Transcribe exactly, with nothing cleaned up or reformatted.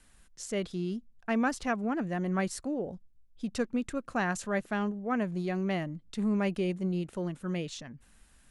said he. "I must have one of them in my school." He took me to a class where I found one of the young men, to whom I gave the needful information.